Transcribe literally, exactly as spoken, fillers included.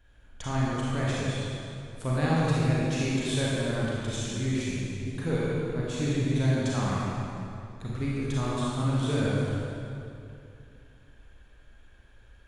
Time was precious, for now that he had achieved a certain amount of distribution, he could, by choosing his own time, complete the task unobserved.